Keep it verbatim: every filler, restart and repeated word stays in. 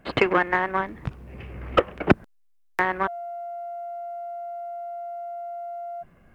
two one nine one. nine one.